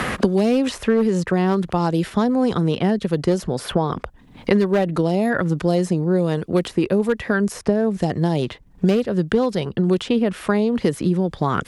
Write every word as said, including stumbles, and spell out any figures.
The waves threw his drowned body finally on the edge of a dismal swamp. In the red glare of the blazing ruin, which the overturned stove that night made of the building in which he had framed his evil plot,